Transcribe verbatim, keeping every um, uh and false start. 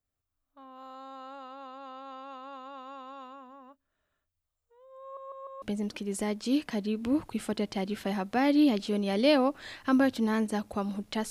Mpenzi msikilizaji, karibu kuifuata taarifa ya habari ya jioni ya leo ambayo tunaanza kwa muhtasari.